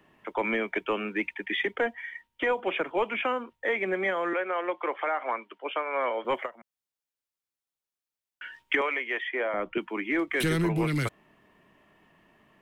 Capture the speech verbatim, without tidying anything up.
νοσοκομείου και τον δείκτη της είπε, και όπως ερχόντουσαν έγινε μια, ένα ολόκληρο φράγμα, το πώς ένα οδόφραγμα και όλη η ηγεσία του Υπουργείου και, και να μην πούνε μέσα.